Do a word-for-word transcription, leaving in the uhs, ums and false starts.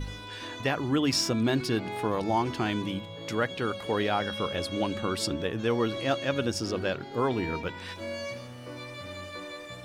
That really cemented for a long time the director, choreographer as one person. There were evidences of that earlier, but